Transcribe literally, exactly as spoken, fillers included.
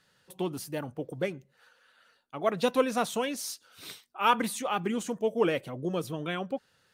todas se deram um pouco bem. Agora, de atualizações, abre-se, abriu-se um pouco o leque. Algumas vão ganhar um pouco,